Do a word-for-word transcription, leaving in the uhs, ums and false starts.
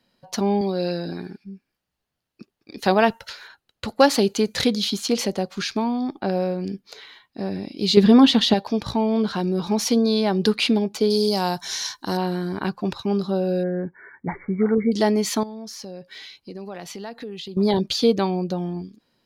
Tant, heu, enfin voilà, p pourquoi ça a été très difficile cet accouchement, hem, heu et j'ai vraiment cherché à comprendre, à me renseigner, à me documenter, à à à comprendre, heu, la physiologie de la naissance, heu et donc voilà, c'est là que j'ai mis un pied dans dans